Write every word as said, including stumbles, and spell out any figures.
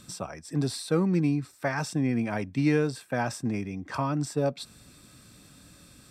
insights into so many fascinating ideas, fascinating concepts.